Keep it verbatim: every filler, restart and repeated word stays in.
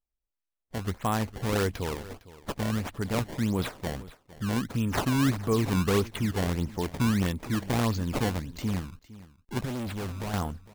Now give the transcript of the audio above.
Of the five territories, Spanish production was spent nineteen series both in both two thousand fourteen and two thousand seventeen. Italy's was down